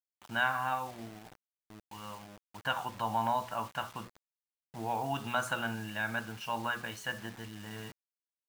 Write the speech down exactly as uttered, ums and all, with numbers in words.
تقنعها و... و... وتاخد ضمانات او تاخد وعود مثلا للعماد ان شاء الله يبقى يسدد